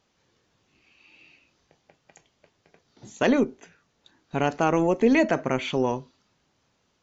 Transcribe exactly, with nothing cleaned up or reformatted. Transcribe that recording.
салют ротару вот и лето прошло